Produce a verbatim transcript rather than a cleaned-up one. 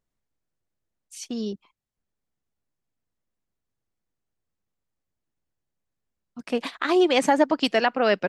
Sí, ok. Ay, esa hace poquito la probé,